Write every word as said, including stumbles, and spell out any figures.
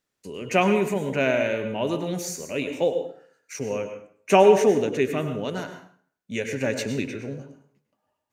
张玉凤在毛泽东死了以后所遭受的这番磨难，也是在情理之中的。